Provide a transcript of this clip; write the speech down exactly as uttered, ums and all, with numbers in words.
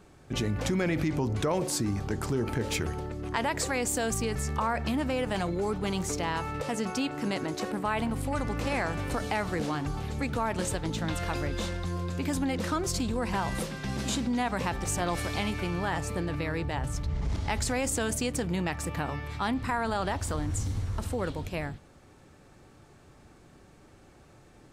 Too many people don't see the clear picture. At X-Ray Associates, our innovative and award-winning staff has a deep commitment to providing affordable care for everyone, regardless of insurance coverage. Because when it comes to your health, you should never have to settle for anything less than the very best. X-Ray Associates of New Mexico. Unparalleled excellence, affordable care.